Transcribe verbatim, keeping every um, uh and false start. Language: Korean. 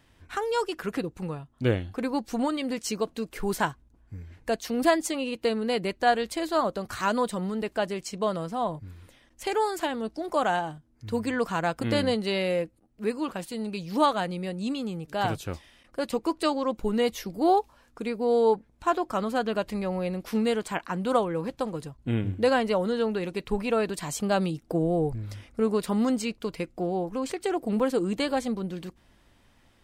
학력이 그렇게 높은 거야. 네. 그리고 부모님들 직업도 교사. 음. 그러니까 중산층이기 때문에 내 딸을 최소한 어떤 간호 전문대까지를 집어넣어서 음. 새로운 삶을 꿈꿔라. 음. 독일로 가라. 그때는 음. 이제 외국을 갈 수 있는 게 유학 아니면 이민이니까. 그렇죠. 그래서 적극적으로 보내주고 그리고 파독 간호사들 같은 경우에는 국내로 잘 안 돌아오려고 했던 거죠. 음. 내가 이제 어느 정도 이렇게 독일어에도 자신감이 있고 음. 그리고 전문직도 됐고 그리고 실제로 공부를 해서 의대 가신 분들도